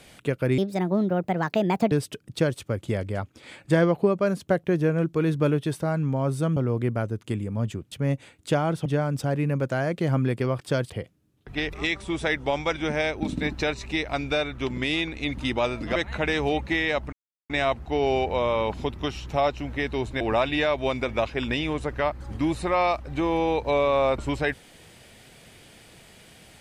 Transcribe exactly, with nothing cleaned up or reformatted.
के करीब Rangoon road पर वाक़ मेथोडिस्ट चर्च पर किया गया, जहाँ वक़ूअ पर inspector general police Balochistan Mauzam लोग इबादत के लिए मौजूद। में चार सौ अंसारी ने बताया कि हमले के वक्त चर्च है कि एक सुसाइड बॉम्बर जो है उसने चर्च के अंदर जो मेन इनकी इबादत पे खड़े होके अपने आप को खुदकुश था, चूंकि तो उसने उड़ा लिया, वो अंदर दाखिल नहीं हो सका। दूसरा जो सुसाइड